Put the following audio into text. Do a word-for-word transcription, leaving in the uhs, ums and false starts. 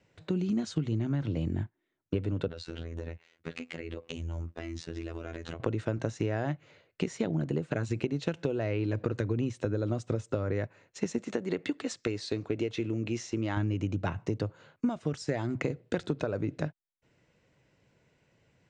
Cartolina Sullina Merlin. Mi è venuto da sorridere perché credo, e non penso di lavorare troppo di fantasia, eh, che sia una delle frasi che di certo lei, la protagonista della nostra storia, si è sentita dire più che spesso in quei dieci lunghissimi anni di dibattito, ma forse anche per tutta la vita.